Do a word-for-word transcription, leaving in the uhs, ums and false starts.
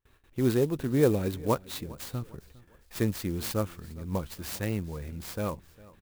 He was able to realize what she would suffer, since he was suffering in much the same way himself.